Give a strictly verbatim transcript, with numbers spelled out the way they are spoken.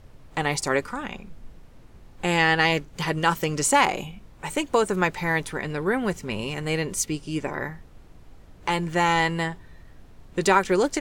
And I started crying. And I had nothing to say. I think both of my parents were in the room with me, and they didn't speak either. And then the doctor looked